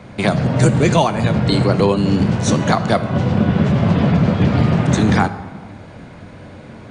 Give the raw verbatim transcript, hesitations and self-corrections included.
ครับหยุดไว้ก่อนนะครับดีกว่าโดนสวนกลับครับถึงขาด